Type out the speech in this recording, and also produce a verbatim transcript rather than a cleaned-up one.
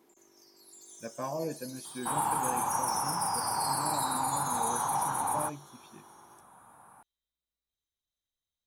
La parole est à Monsieur Jean-Frédéric Poisson, pour soutenir l'amendement numéro cent cinquante-trois rectifié.